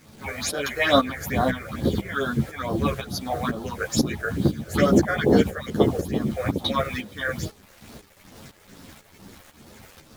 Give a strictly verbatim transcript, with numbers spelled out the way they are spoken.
when you set it down, makes the item here, you know, a little bit smaller, a little bit sleeker. So it's kind of good from a couple standpoints. One, the appearance